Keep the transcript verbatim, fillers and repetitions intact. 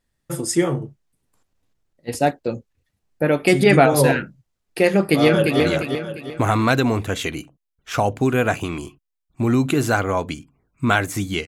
fusión. Exacto. Pero ¿qué Un lleva? O sea, tipo, ¿qué es lo que a lleva? ver, diría, محمد منتشری، شاپور رحیمی، ملوک زرابی، مرزیه،